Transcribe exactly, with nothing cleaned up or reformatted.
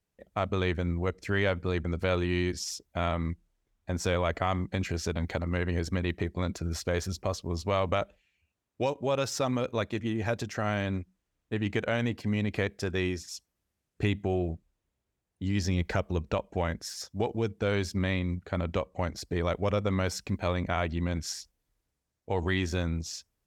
I believe in Web three, I believe in the values. Um, and so like, I'm interested in kind of moving as many people into the space as possible as well. But what, what are some, like if you had to try and, if you could only communicate to these people using a couple of dot points, what would those main kind of dot points be? Like, what are the most compelling arguments or reasons